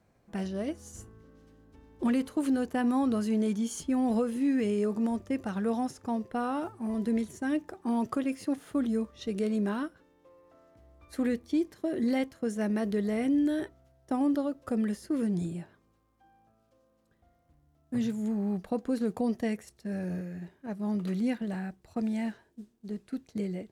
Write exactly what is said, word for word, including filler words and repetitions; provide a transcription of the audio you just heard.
Pagès. On les trouve notamment dans une édition revue et augmentée par Laurence Campa en deux mille cinq en collection Folio chez Gallimard, sous le titre « Lettres à Madeleine, tendre comme le souvenir ». Je vous propose le contexte euh, avant de lire la première de toutes les lettres.